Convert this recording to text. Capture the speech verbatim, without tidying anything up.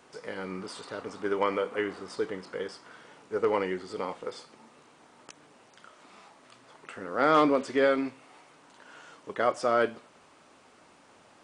and this just happens to be the one that I use as a sleeping space. The other one I use as an office. So we'll turn around once again, look outside.